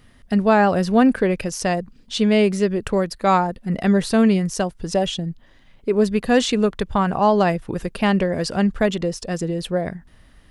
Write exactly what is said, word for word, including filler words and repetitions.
And while, as one critic has said, she may exhibit towards God an Emersonian self-possession, it was because she looked upon all life with a candor as unprejudiced as it is rare.